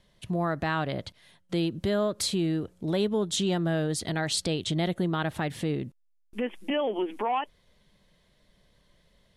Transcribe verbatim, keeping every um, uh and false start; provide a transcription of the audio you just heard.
more about it. The bill to label G M Os in our state, genetically modified food. This bill was brought